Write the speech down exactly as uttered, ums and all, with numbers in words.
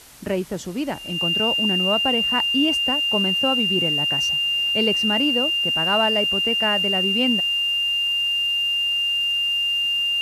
Rehizo su vida, encontró una nueva pareja y ésta comenzó a vivir en la casa. El exmarido, que pagaba la hipoteca de la vivienda